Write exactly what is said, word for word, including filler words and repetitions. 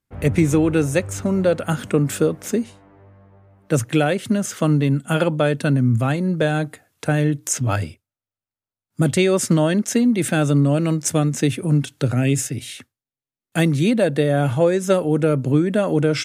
Episode sechshundertachtundvierzig Das Gleichnis von den Arbeitern im Weinberg, Teil zwei. Matthäus neunzehn, die Verse neunundzwanzig und dreißig. Ein jeder, der Häuser oder Brüder oder